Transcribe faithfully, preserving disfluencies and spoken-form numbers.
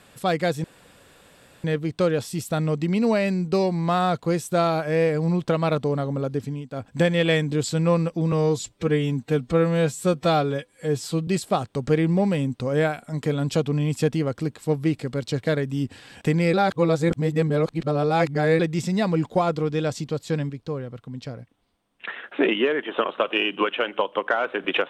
Fa i casi nel Victoria si stanno diminuendo, ma questa è un'ultramaratona, come l'ha definita Daniel Andrews, non uno sprint. Il premier statale è soddisfatto per il momento e ha anche lanciato un'iniziativa Click for Vic per cercare di tenere con la e disegniamo il quadro della situazione in Victoria per cominciare. Sì, ieri ci sono stati duecentootto casi e diciassette